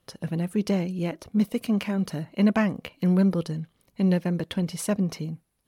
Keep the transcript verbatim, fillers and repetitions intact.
of an everyday yet mythic encounter in a bank in Wimbledon in November twenty seventeen,